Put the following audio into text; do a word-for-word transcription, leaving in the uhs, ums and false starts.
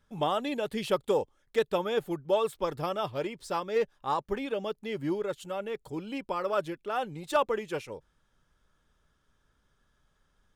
માની નથી શકતો કે તમે ફૂટબોલ સ્પર્ધાના હરીફ સામે આપણી રમતની વ્યૂહરચનાને ખુલ્લી પાડવા જેટલા નીચા પડી જશો.